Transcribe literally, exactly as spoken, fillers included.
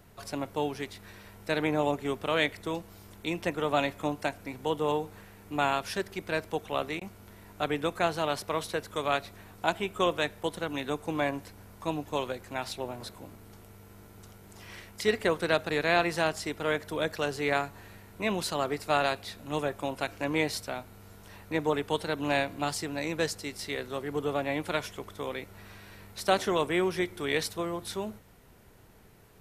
Chceme použiť terminológiu projektu integrovaných kontaktných bodov, má všetky predpoklady, aby dokázala sprostredkovať akýkoľvek potrebný dokument komukoľvek na Slovensku. Cirkev teda pri realizácii projektu Eklézia nemusela vytvárať nové kontaktné miesta. Neboli potrebné masívne investície do vybudovania infraštruktúry. Stačilo využiť tú jestvujúcu